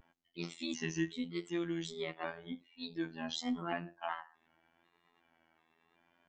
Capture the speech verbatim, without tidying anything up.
Il fit ses études de théologie à Paris, puis devint chanoine à